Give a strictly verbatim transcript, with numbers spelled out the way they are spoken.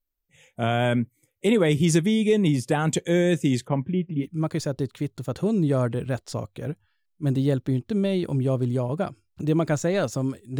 Um, anyway, he's a vegan, he's down to earth, he's completely... Man kan ju säga att det är ett kvitto för att hon gör det rätt saker. Men det hjälper ju inte mig om jag vill jaga. Det man kan säga som